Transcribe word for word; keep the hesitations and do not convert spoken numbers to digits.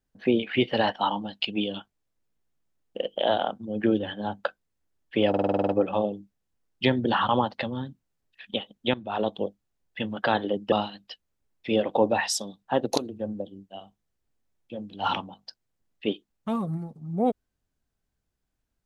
في في ثلاث أهرامات كبيرة آه، موجودة هناك، في أبو الهول. جنب الأهرامات كمان، يعني جنب على طول، في مكان للدوات، في ركوب أحصنة، هذا كله جنب ال... جنب الأهرامات. في اه م- مو